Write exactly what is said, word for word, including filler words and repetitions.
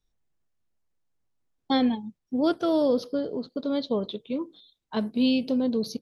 हाँ ना, वो तो उसको उसको तो मैं छोड़ चुकी हूँ। अभी तो मैं दूसरी